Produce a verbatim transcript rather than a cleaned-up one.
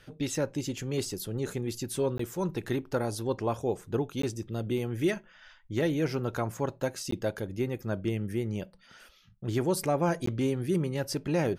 пятьдесят тысяч в месяц. У них инвестиционный фонд и крипторазвод лохов. Друг ездит на би эм вэ, я езжу на комфорт такси, так как денег на би эм вэ нет. Его слова и би эм вэ меня цепляют.